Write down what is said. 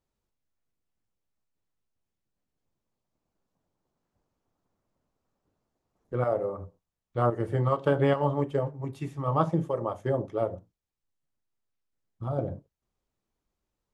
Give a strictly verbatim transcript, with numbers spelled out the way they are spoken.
Claro, claro que si no tendríamos mucho, muchísima más información, claro. Vale.